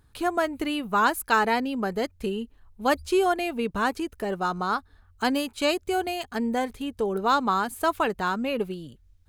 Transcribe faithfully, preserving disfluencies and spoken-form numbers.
મુખ્યમંત્રી વાસકારાની મદદથી વચ્ચીઓને વિભાજિત કરવામાં અને ચૈત્યોને અંદરથી તોડવામાં સફળતા મેળવી.